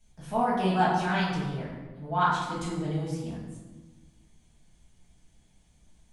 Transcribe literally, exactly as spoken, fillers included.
The four gave up trying to hear and watched the two Venusians.